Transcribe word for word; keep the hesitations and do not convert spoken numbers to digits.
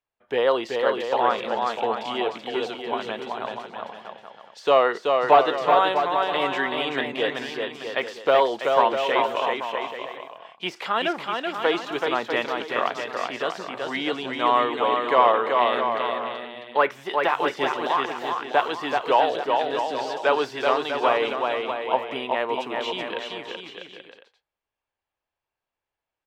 barely scraped by in this whole year because of my mental health. So, so by the time Andrew Neiman gets expelled from Schaefer, he's kind of kind of faced with an identity crisis. He doesn't really know where to go. And, Like, th- like that was his life. That was his goal. That was his only way of being able to achieve it.